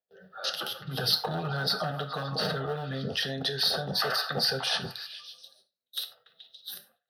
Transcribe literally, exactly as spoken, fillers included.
The school has undergone several name changes since its inception.